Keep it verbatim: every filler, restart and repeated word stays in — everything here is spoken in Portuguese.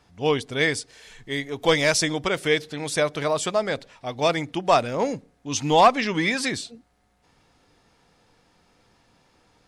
dois, três, e conhecem o prefeito, tem um certo relacionamento. Agora, em Tubarão, os nove juízes...